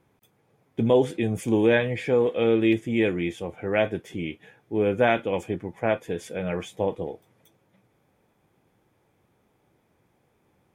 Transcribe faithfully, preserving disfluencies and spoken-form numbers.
The most influential early theories of heredity were that of Hippocrates and Aristotle.